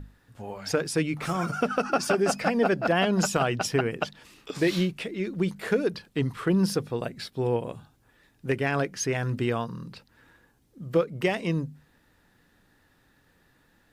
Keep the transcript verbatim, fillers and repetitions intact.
Boy. So, so you can't. So there's kind of a downside to it that you, you we could, in principle, explore the galaxy and beyond, but getting